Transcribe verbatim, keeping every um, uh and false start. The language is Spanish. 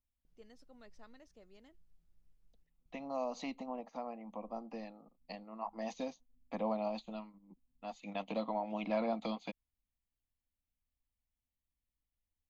¿Tienes como exámenes que vienen? Tengo, sí, tengo un examen importante en, en unos meses, pero bueno, es una, una asignatura como muy larga, entonces